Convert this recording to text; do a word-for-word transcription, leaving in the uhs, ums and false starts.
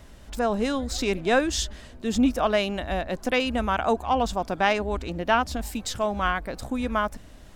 Wel heel serieus, dus niet alleen uh, het trainen, maar ook alles wat erbij hoort. Inderdaad zijn fiets schoonmaken, het goede materiaal.